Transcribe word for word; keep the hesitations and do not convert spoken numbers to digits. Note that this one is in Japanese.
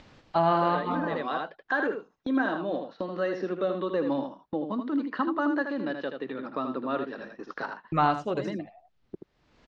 だから今ね、あ、ある、今もう存在するバンドでも、もう本当に看板だけになっちゃってるようなバンドもあるじゃないですか。まあそうですね。